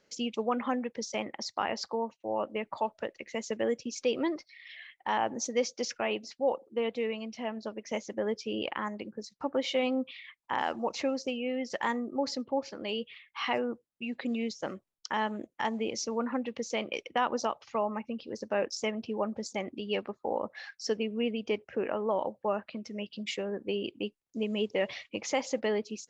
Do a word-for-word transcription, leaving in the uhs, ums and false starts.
received a one hundred percent Aspire score for their corporate accessibility statement. Um, so this describes what they're doing in terms of accessibility and inclusive publishing, uh, what tools they use, and most importantly, how you can use them. Um, and the, so one hundred percent, that was up from, I think it was about seventy-one percent the year before. So they really did put a lot of work into making sure that they, they, they made their accessibility